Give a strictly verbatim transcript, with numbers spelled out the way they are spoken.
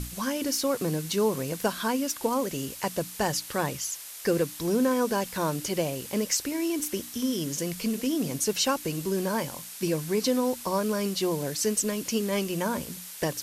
Wide assortment of jewelry of the highest quality at the best price. Go to Blue Nile dot com today and experience the ease and convenience of shopping Blue Nile, the original online jeweler since nineteen ninety-nine. That's